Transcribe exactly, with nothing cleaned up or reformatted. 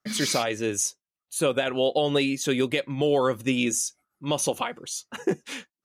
exercises, so that will only so you'll get more of these muscle fibers.